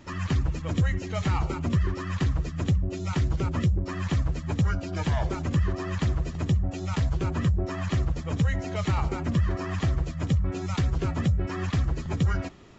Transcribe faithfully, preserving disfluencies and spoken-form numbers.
The freaks come out. The freaks come out. The freaks come out.